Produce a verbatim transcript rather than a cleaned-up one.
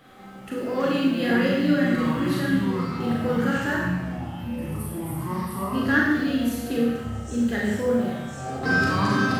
to All India Radio and Television in Kolkata, Gitanjali Institute in California.